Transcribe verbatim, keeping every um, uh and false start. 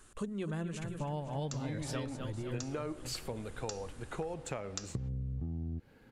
Couldn't you manage to fall all by yourself, my dear? The notes from the chord, the chord tones.